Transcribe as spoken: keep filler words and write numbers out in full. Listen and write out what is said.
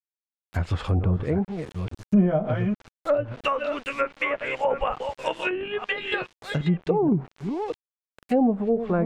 Ja, het was gewoon doodeng. Ja, eigenlijk. Uh, dan moeten we meer Europa. Of jullie binnen. Dat is niet dom. Helemaal verongelijk.